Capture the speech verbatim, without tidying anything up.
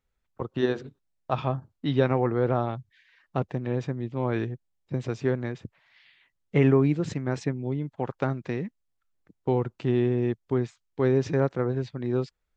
porque es, ajá, y ya no volver a, a tener ese mismo de sensaciones. El oído se me hace muy importante porque pues puede ser a través de sonidos